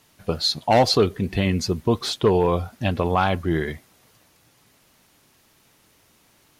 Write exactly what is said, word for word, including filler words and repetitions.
The campus also contains a bookstore and a library.